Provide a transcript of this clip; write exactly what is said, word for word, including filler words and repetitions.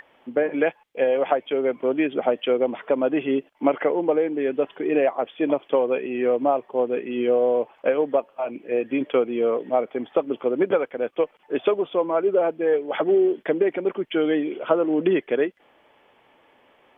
leh waxaa jooga booliis, waxaa jooga maxkamadihii. Marka u malaynayo dadku inay cabsi naftooda iyo maalkooda iyo ay u baqaan diintooda iyo maaragtay mustaqbalkooda. midada kaleeto isagu Soomaalida hadee waxbuu kambeynka markuu joogay hadal uu dhihi karay